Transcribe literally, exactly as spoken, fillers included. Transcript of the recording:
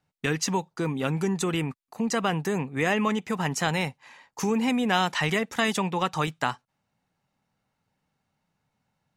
멸치볶음, 연근조림, 콩자반 등 외할머니표 반찬에 구운 햄이나 달걀 프라이 정도가 더 있다.